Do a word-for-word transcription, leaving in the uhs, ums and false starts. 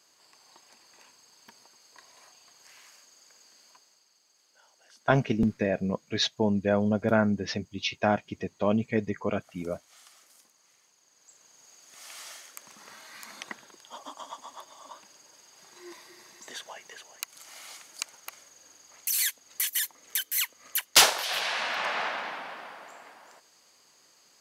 Anche l'interno risponde a una grande semplicità architettonica e decorativa.